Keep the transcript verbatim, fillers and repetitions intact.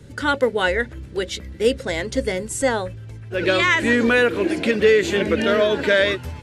copper wire, which they plan to then sell. They got yes. a few medical conditions, but they're okay.